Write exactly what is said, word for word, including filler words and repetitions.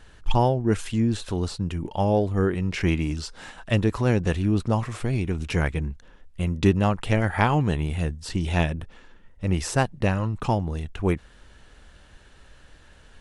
Paul refused to listen to all her entreaties, and declared that he was not afraid of the dragon, and did not care how many heads he had, and he sat down calmly to wait.